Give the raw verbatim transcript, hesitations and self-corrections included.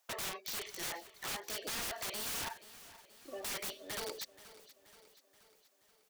un kit de antigua batería de luz.